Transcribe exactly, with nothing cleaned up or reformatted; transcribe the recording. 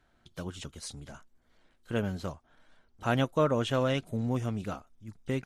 있다고 지적했습니다. 그러면서 반역과 러시아와의 공모 혐의가 육백